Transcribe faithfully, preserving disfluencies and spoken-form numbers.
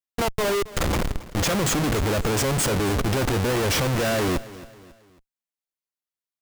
Diciamo subito che la presenza dei rifugiati ebrei a Shanghai